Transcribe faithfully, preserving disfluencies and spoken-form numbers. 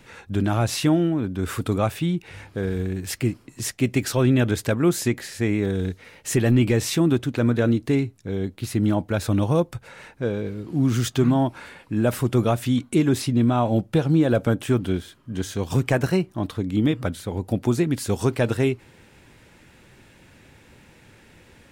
de narration, de photographie. Euh, ce, qui est, ce qui est extraordinaire de ce tableau, c'est que c'est, euh, c'est la négation de toute la modernité euh, qui s'est mise en place en Europe, euh, où justement la photographie et le cinéma ont permis à la peinture de, de se recadrer, entre guillemets, pas de se recomposer, mais de se recadrer